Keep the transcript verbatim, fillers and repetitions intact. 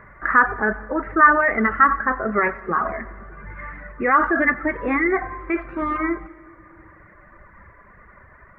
cup of oat flour and a half cup of rice flour. You're also going to put in fifteen